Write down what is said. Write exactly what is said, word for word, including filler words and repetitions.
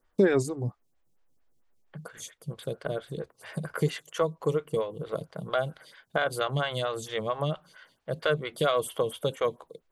Yazı mı? Kışı kimse tercih etmiyor. Kış çok kuru ki oluyor zaten. Ben her zaman yazcıyım ama e, tabii ki Ağustos'ta çok